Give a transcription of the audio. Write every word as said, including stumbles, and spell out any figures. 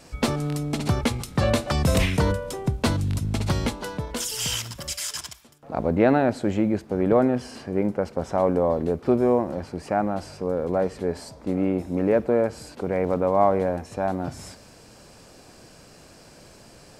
Labadiena, esu Žygis Paviljonis, rinktas pasaulio lietuvių, esu senas Laisvės T V mylėtojas, kuriai vadovauja senas